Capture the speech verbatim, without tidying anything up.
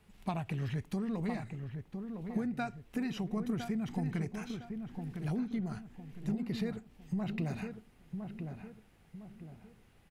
para que los lectores lo vean. Que los lectores lo vean. Cuenta tres o cuatro escenas concretas. La última tiene que ser más clara. Más clara.